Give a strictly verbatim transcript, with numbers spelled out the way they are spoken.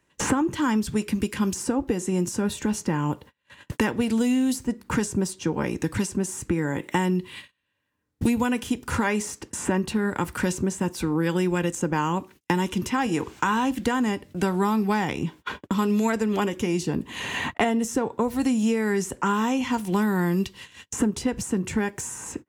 sometimes we can become so busy and so stressed out that we lose the Christmas joy, the Christmas spirit. And we want to keep Christ center of Christmas. That's really what it's about. And I can tell you, I've done it the wrong way on more than one occasion. And so over the years, I have learned some tips and tricks